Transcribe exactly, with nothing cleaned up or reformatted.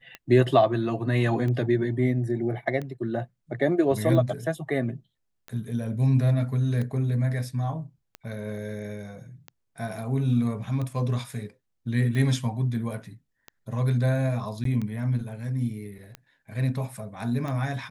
بيطلع بالاغنيه وامتى بيبقى بينزل والحاجات دي كلها، فكان بيوصل لك بجد احساسه كامل. ال- الالبوم ده انا كل كل ما اجي اسمعه، آه، اقول محمد فؤاد راح فين؟ ليه ليه مش موجود دلوقتي؟ الراجل ده عظيم، بيعمل اغاني اغاني تحفه، معلمه معايا